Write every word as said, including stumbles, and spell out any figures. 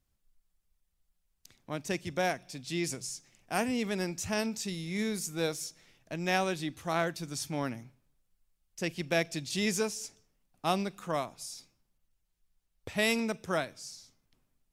I want to take you back to Jesus. I didn't even intend to use this analogy prior to this morning. Take you back to Jesus on the cross, paying the price